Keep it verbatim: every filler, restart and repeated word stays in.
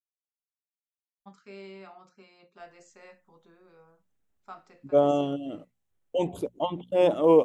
Entrée, entrée, plat, dessert pour deux. euh, Enfin, peut-être pas dessert, Ben, mais... entre, entre, euh,